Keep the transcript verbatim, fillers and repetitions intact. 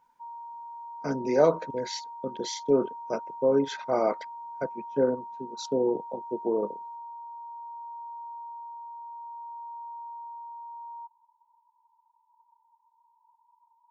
And the alchemist understood that the boy's heart had returned to the soul of the world.